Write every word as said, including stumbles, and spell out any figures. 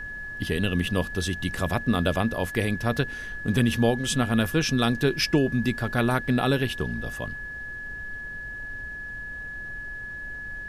Ich erinnere mich noch, dass ich die Krawatten an der Wand aufgehängt hatte, und wenn ich morgens nach einer frischen langte, stoben die Kakerlaken in alle Richtungen davon.